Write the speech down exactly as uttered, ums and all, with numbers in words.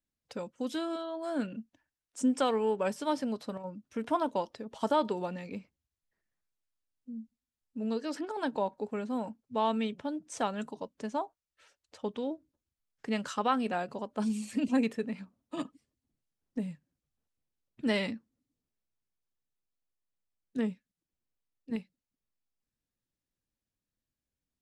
같아요. 보증은 진짜로 말씀하신 것처럼 불편할 것 같아요. 받아도 만약에. 음. 뭔가 계속 생각날 것 같고 그래서 마음이 편치 않을 것 같아서 저도 그냥 가방이 나을 것 같다는 생각이 드네요. 네. 네. 네. 네.